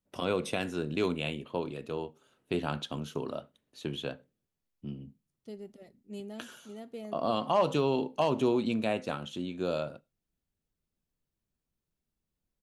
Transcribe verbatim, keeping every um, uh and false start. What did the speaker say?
朋友圈子六年以后也都非常成熟了，是不是？嗯。对对对，你呢？你那边？呃，澳洲澳洲应该讲是一个